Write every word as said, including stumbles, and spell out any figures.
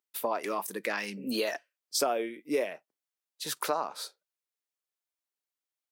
fight you after the game. Yeah. So, yeah, just class.